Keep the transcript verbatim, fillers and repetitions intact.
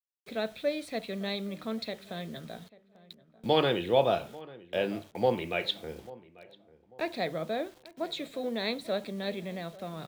Could I please have your name and contact phone number? My name is Robbo, and I'm on my mate's phone. Okay, Robbo. What's your full name so I can note it in our file?